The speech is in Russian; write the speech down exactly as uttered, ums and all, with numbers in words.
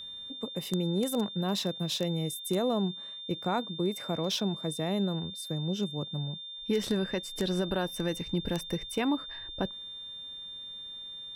Феминизм — наши отношения с телом и как быть хорошим хозяином своему животному. Если вы хотите разобраться в этих непростых темах, подписывайтесь